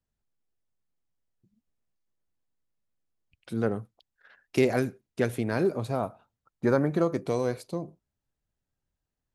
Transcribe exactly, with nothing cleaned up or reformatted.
Claro. Que al, que al final, o sea, yo también creo que todo esto